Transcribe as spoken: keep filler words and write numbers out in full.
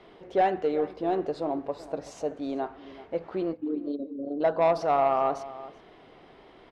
Effettivamente io ultimamente sono un po' stressatina e quindi la cosa